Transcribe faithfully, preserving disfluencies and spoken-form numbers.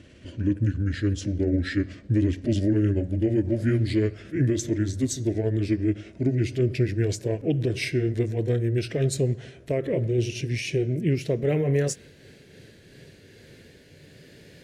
w letnich miesięcy udało się wydać pozwolenie na budowę, bo wiem, że inwestor jest zdecydowany, żeby również tę część miasta oddać we władanie mieszkańcom, tak aby rzeczywiście już ta brama miasta